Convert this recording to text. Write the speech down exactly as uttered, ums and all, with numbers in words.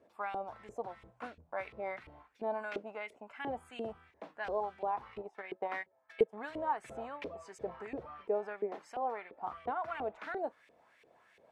from this little boot right here. And I don't know if you guys can kind of see that little black piece right there. It's really not a seal, it's just a boot that goes over your accelerator pump. Not when I would turn the